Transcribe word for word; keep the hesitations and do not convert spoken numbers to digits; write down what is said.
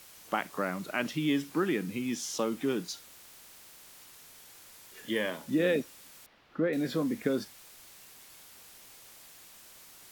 background, and he is brilliant. He is so good. Yeah. Yeah, great in this one because